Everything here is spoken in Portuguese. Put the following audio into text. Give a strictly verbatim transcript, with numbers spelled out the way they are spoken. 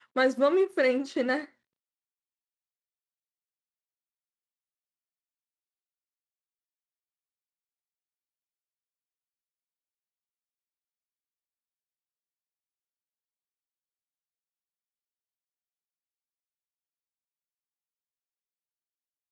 Mas vamos em frente, né?